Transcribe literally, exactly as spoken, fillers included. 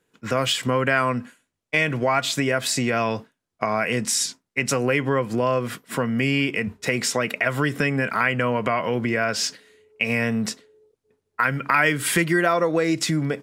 the Schmodown and watch the F C L. Uh, it's it's a labor of love from me. It takes like everything that I know about O B S, and I'm I've figured out a way to